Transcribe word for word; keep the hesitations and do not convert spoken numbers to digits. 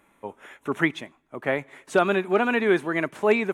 for preaching, okay? So I'm gonna, what I'm going to do is we're going to play you the